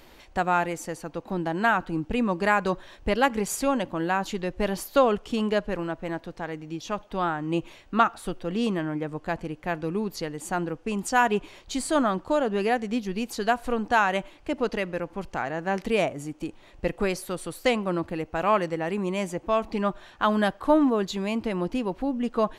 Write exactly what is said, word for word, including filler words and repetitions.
Tavares è stato condannato in primo grado per l'aggressione con l'acido e per stalking per una pena totale di diciotto anni, ma sottolineano gli avvocati Riccardo Luzzi e Alessandro Pinzari, ci sono ancora due gradi di giudizio da affrontare che potrebbero portare ad altri esiti. Per questo sostengono che le parole della Riminese portino a un coinvolgimento emotivo pubblico